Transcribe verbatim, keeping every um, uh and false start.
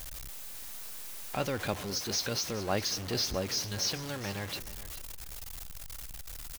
Other couples discuss their likes and dislikes in a similar manner to